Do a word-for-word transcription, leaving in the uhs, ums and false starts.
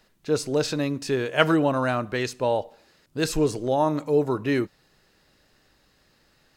just listening to everyone around baseball. This was long overdue.